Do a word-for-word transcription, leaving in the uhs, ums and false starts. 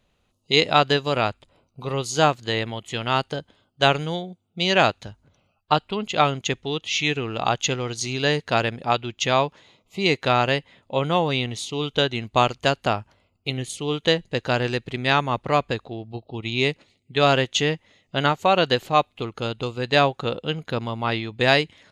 E adevărat, grozav de emoționată, dar nu mirată. Atunci a început șirul acelor zile care îmi aduceau fiecare o nouă insultă din partea ta, insulte pe care le primeam aproape cu bucurie, deoarece, în afară de faptul că dovedeau că încă mă mai iubeai,